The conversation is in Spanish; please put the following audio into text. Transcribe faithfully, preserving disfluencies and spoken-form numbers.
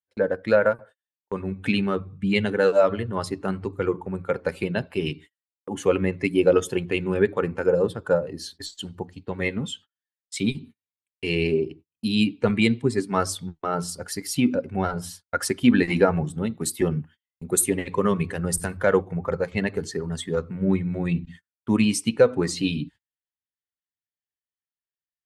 clara, clara, con un clima bien agradable, no hace tanto calor como en Cartagena, que usualmente llega a los treinta y nueve, cuarenta grados, acá es, es un poquito menos, ¿sí? Eh, y también pues es más, más, accesible, más asequible, digamos, ¿no? En cuestión, en cuestión económica, no es tan caro como Cartagena, que al ser una ciudad muy, muy turística, pues sí,